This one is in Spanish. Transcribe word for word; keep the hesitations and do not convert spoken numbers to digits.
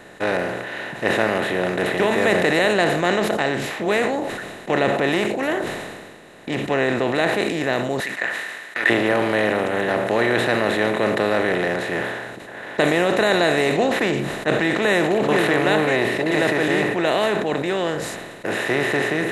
esa noción de yo metería las manos al fuego por la película y por el doblaje y la música. Diría Homero, apoyo esa noción con toda violencia. También otra, la de Goofy, la película de Goofy, Goofy el doblaje Movie, sí, y la sí, película, sí. Ay, por Dios. Sí, sí, sí.